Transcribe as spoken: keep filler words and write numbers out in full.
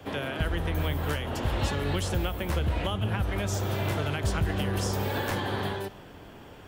Uh, everything went great. So we wish them nothing but love and happiness for the next hundred years.